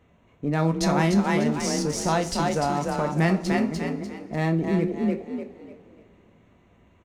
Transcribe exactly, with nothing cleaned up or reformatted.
In our time, when societies are fragmented and